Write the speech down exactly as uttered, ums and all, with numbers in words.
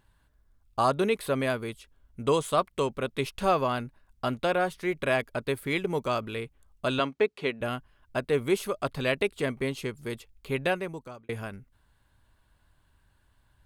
ਆਧੁਨਿਕ ਸਮਿਆਂ ਵਿੱਚ, ਦੋ ਸਭ ਤੋਂ ਪ੍ਰਤਿਸ਼ਠਾਵਾਨ ਅੰਤਰਰਾਸ਼ਟਰੀ ਟਰੈਕ ਅਤੇ ਫੀਲਡ ਮੁਕਾਬਲੇ ਓਲੰਪਿਕ ਖੇਡਾਂ ਅਤੇ ਵਿਸ਼ਵ ਅਥਲੈਟਿਕਸ ਚੈਂਪੀਅਨਸ਼ਿਪ ਵਿੱਚ ਖੇਡਾਂ ਦੇ ਮੁਕਾਬਲੇ ਹਨ।